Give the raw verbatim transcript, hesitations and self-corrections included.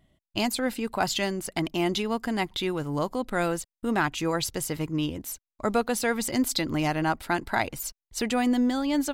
Answer a few questions, and Angie will connect you with local pros who match your specific needs. Or book a service instantly at an upfront price. So join the millions of